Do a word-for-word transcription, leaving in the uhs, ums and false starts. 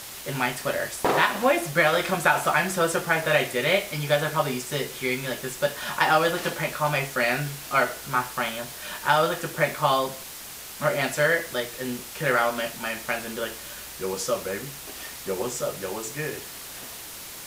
in my Twitter. So that voice barely comes out, so I'm so surprised that I did it, and you guys are probably used to hearing me like this, but I always like to prank call my friend, or my friend. I always like to prank call or answer, like, and kid around with my, my friends and be like, yo, what's up, baby? Yo, what's up? Yo, what's good?